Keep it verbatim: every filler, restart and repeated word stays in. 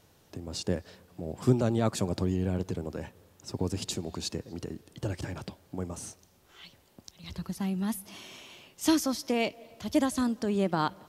といいまして、もうふんだんにアクションが取り入れられているので、そこをぜひ注目して見ていただきたいなと思います。はい、ありがとうございます。さあ、そして武田さんといえば